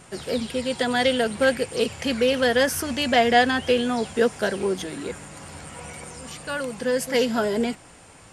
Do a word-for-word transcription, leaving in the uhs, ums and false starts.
એમ કે કે તમારે લગભગ એકથી બે વર્ષ સુધી બેડાના તેલનો ઉપયોગ કરવો જોઈએ. પુષ્કળ ઉધરસ થઈ હોય અને